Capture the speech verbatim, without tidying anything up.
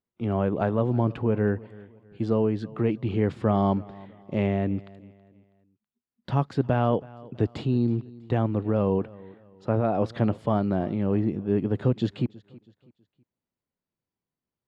you know, I, I love him on Twitter. He's always great to hear from, and talks about the team down the road. So I thought that was kind of fun that, you know, the, the coaches keep